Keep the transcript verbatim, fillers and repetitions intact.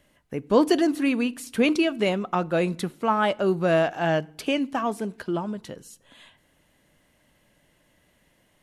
They built it in three weeks. twenty of them are going to fly over uh, ten thousand kilometers.